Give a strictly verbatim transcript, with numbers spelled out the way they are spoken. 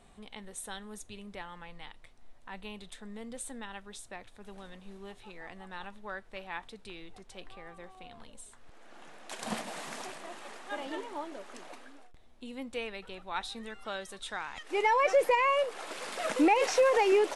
and the sun was beating down on my neck. I gained a tremendous amount of respect for the women who live here and the amount of work they have to do to take care of their families. Even David gave washing their clothes a try. You know what she's saying? Make sure that you